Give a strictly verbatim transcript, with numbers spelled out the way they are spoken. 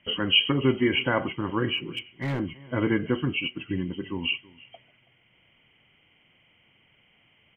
French furthered the establishment of races and evident differences between individuals.